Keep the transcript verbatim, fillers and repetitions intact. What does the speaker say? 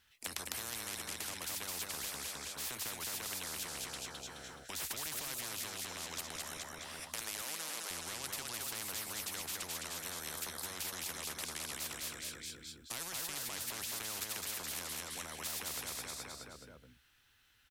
and preparing me to become a salesperson since I was seven years old. Was forty-five years old when I was born, and the owner of a relatively famous retail store in our area for groceries and other conveniences. I received my first sales tips from him when I was seven.